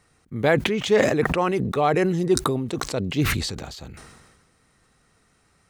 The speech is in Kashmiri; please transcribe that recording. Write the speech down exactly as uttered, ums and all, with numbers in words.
بیٹری چھےٚ ایلیکٹرانِک گاڑٮ۪ن ہٕنٛدِ قۭمتُک ژتجی فیصد آسان